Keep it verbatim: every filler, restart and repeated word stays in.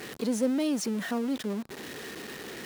It is amazing how little